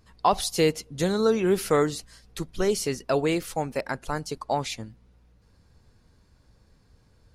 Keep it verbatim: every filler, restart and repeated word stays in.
Upstate generally refers to places away from the Atlantic Ocean.